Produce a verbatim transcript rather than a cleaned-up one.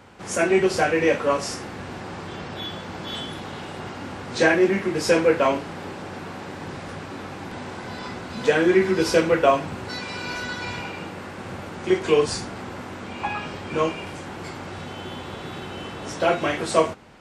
Sunday to Saturday across, January to December down, January to December down, click close, no, start Microsoft